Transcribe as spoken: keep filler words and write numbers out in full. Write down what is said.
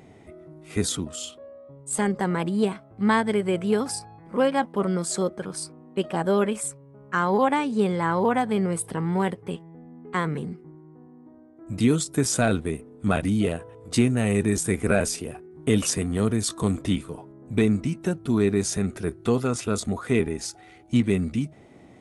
Jesús. Santa María, Madre de Dios, ruega por nosotros, pecadores, ahora y en la hora de nuestra muerte. Amén. Dios te salve, María, llena eres de gracia, el Señor es contigo. Bendita tú eres entre todas las mujeres, y bendito